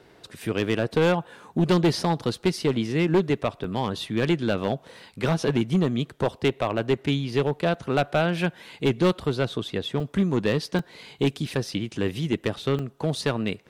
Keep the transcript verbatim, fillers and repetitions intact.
Ce qui fut révélateur, où dans des centres spécialisés, le département a su aller de l'avant grâce à des dynamiques portées par l'A D P I zéro quatre, la Page et d'autres associations plus modestes et qui facilitent la vie des personnes concernées.